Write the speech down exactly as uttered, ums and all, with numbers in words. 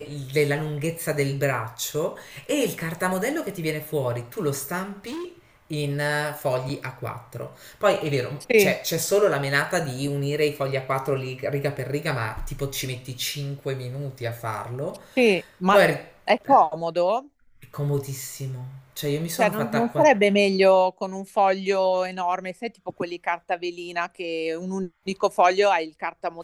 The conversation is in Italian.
della lunghezza del braccio, e il cartamodello che ti viene fuori tu lo stampi in eh, fogli A quattro. Poi è vero, c'è Sì. c'è solo la menata di unire i fogli A quattro li- riga per riga, ma tipo ci metti cinque minuti a farlo. Sì, ma Poi è è comodo? è comodissimo. Cioè io mi Cioè, sono non, fatta non qua. sarebbe meglio con un foglio enorme, sai, tipo quelli carta velina che un unico foglio ha il cartamodello